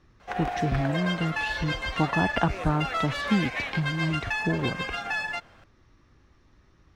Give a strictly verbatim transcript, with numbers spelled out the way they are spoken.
It to him that he forgot about the heat and went forward.